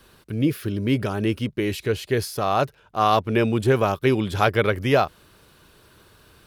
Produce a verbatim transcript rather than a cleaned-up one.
اپنی فلمی گانے کی پیشکش کے ساتھ آپ نے مجھے واقعی الجھا کر رکھ دیا۔